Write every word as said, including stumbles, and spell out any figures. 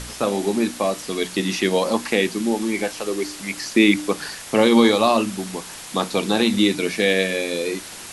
stavo come il pazzo perché dicevo ok, tu mi hai cacciato questo mixtape, però io voglio l'album, ma tornare indietro, cioè